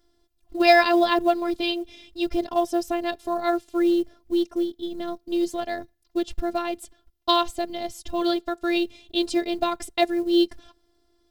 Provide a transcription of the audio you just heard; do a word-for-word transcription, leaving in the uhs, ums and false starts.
where I will add one more thing. You can also sign up for our free weekly email newsletter, which provides awesomeness totally for free into your inbox every week.